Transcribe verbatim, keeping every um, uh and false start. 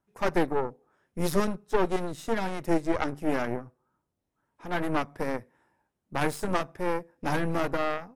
과되고 위선적인 신앙이 되지 않기 위하여 하나님 앞에, 말씀 앞에 날마다